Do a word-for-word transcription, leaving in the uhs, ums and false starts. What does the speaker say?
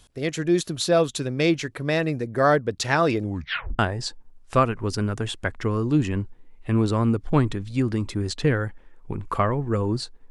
They introduced themselves to the major commanding the guard battalion, which eyes thought it was another spectral illusion and was on the point of yielding to his terror when Carl rose,